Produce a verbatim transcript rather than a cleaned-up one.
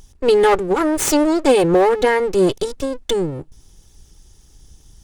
me not one single day more than day eighty-two.